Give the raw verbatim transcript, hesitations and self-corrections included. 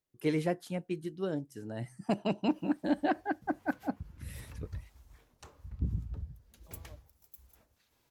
Porque ele já tinha pedido antes, né?